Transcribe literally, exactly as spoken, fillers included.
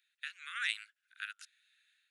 And mine.